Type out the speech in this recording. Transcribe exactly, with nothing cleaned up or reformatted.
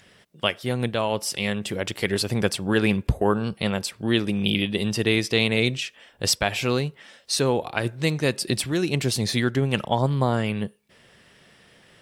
like young adults and to educators. I think that's really important and that's really needed in today's day and age, especially. So I think that it's really interesting. So you're doing an online